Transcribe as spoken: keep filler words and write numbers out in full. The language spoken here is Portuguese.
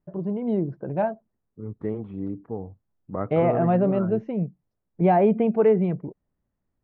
pros inimigos, tá ligado? Entendi, pô. É, é Bacana mais ou menos demais. assim. E aí tem, por exemplo,